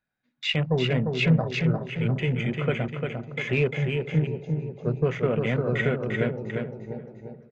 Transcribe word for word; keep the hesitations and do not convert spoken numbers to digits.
先后任青岛市民政局科长、实业实业合作社联合社主任。